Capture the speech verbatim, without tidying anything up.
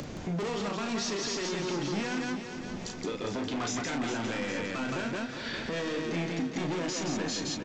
μπρος να πάει σε, σε λειτουργία, δοκιμαστικά μιλάμε πάντα, ε, τη, τη, τη διασύνδεση.